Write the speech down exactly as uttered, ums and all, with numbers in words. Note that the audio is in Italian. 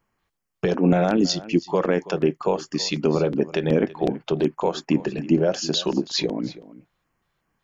Per un'analisi più corretta dei costi si dovrebbe tenere conto dei costi delle diverse soluzioni.